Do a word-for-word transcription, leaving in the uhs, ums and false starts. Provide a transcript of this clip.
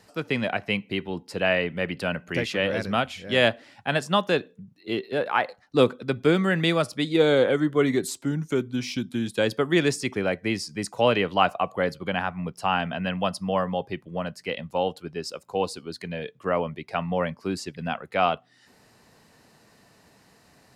The thing that I think people today maybe don't appreciate as much. Yeah. yeah. And it's not that it, I look, the boomer in me wants to be, yeah, everybody gets spoon fed this shit these days. But realistically, like these, these quality of life upgrades were going to happen with time. And then once more and more people wanted to get involved with this, of course, it was going to grow and become more inclusive in that regard.